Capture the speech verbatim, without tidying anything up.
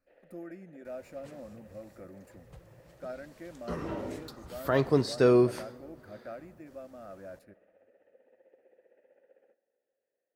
થોડી નિરાશાનો અનુભવ કરું છું કારણ કે મારી Franklin stove ઘટાડી દેવામાં આવ્યા છે.